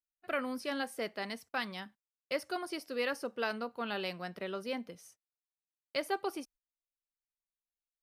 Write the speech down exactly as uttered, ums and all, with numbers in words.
pronuncian la Z en España, es como si estuviera soplando con la lengua entre los dientes. Esa posición